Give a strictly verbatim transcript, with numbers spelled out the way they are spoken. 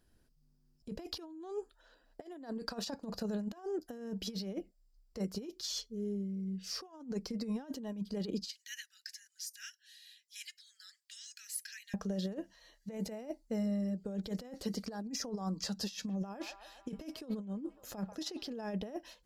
İpek yolunun en önemli kavşak noktalarından biri dedik. Şu andaki dünya dinamikleri içinde de baktığımızda yeni bulunan doğal gaz kaynakları ve de bölgede tetiklenmiş olan çatışmalar İpek yolunun farklı şekillerde